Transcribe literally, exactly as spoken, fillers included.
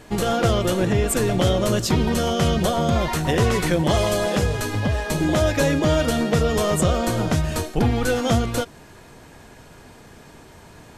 Daradam heze malana chuna ma ekma magai marang barlaza purana